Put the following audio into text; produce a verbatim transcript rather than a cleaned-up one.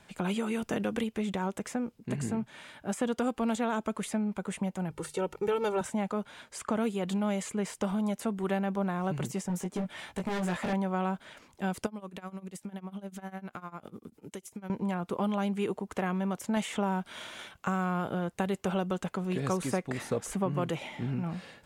říkala, jo, jo, to je dobrý, piš dál, tak jsem, mm-hmm. tak jsem se do toho ponořila a pak už jsem, pak už mě to nepustilo. Bylo mi vlastně jako skoro jedno, jestli z toho něco bude nebo ne, ale mm-hmm. prostě jsem se tím tak nějak zachraňovala v tom lockdownu, kdy jsme nemohli ven a teď jsme měla tu online výuku, která mi moc nešla a tady tohle byl takový kousek způsob. svobody. Mm-hmm. No.